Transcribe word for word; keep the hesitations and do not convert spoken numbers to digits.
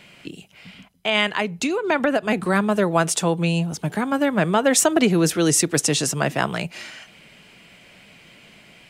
And I do remember that my grandmother once told me, it was my grandmother, my mother, somebody who was really superstitious in my family,